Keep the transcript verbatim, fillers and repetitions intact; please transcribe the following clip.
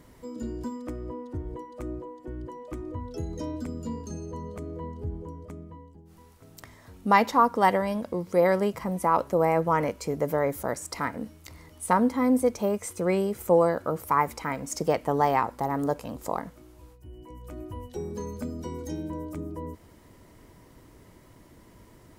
My chalk lettering rarely comes out the way I want it to the very first time. Sometimes it takes three, four, or five times to get the layout that I'm looking for.